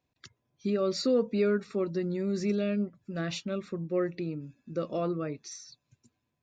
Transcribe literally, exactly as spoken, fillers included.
He also appeared for the New Zealand national football team, the All Whites.